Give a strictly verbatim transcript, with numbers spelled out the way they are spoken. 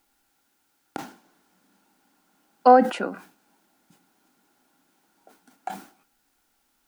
ocho